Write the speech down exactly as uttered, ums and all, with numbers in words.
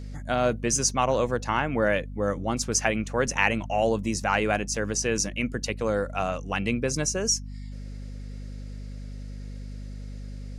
uh, business model over time, where it where it once was heading towards adding all of these value-added services, and in particular uh, lending businesses.